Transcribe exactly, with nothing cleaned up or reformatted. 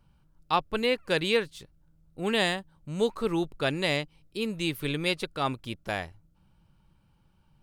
अपने करियर च, उ'नैं मुक्ख रूप कन्नै हिंदी फिल्में च कम्म कीता ऐ।